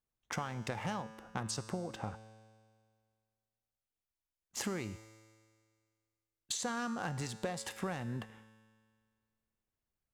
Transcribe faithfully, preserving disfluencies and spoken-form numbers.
trying to help and support her. three. Sam and his best friend